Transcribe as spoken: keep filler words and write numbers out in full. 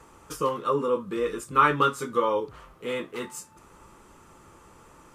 song a little bit. It's nine months ago, and it's